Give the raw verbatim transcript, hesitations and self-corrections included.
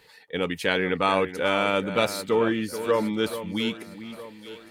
and I'll be chatting about uh, the best stories from this week.